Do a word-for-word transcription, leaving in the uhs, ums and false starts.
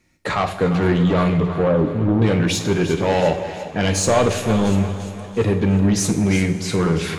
Kafka very young before I really understood it at all. And I saw the film. It had been recently sort of